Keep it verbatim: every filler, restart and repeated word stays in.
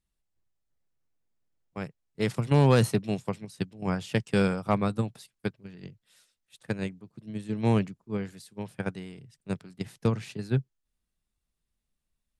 Ouais. Et franchement, ouais, c'est bon. Franchement, c'est bon à chaque euh, Ramadan parce que en fait, moi, j'ai- je traîne avec beaucoup de musulmans et du coup, ouais, je vais souvent faire des, ce qu'on appelle des ftors chez eux.